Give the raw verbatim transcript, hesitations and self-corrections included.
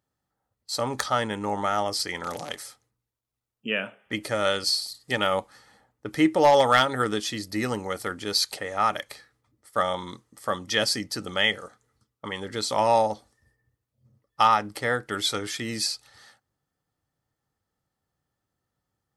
some kind of normalcy in her life. Yeah. Because, you know, the people all around her that she's dealing with are just chaotic, from from Jesse to the mayor. I mean, they're just all odd characters, so she's...